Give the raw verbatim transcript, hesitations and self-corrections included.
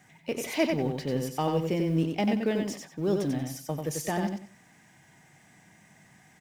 Its headwaters are within the emigrant wilderness of the Stannis